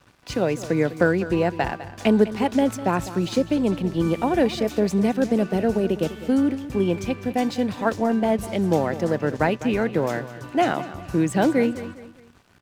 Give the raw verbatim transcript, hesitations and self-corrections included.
choice for your furry B F F. And with PetMeds fast free shipping and convenient auto ship, there's never been a better way to get food, flea and tick prevention, heartworm meds, and more delivered right to your door. Now, who's hungry?